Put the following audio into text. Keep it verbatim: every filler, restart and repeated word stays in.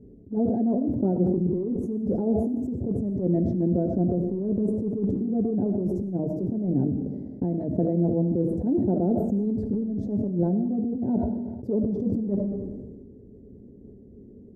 Laut einer Umfrage für die Bild sind auch siebzig Prozent der Menschen in Deutschland dafür, das Ticket über den August hinaus zu verlängern. Eine Verlängerung des Tankrabatts lehnt Grünen-Chefin Lang dagegen ab. Zur Unterstützung der